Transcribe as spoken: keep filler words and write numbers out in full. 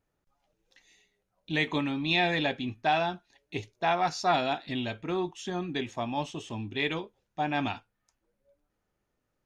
La economía de La Pintada está basada en la producción del famoso sombrero Panamá.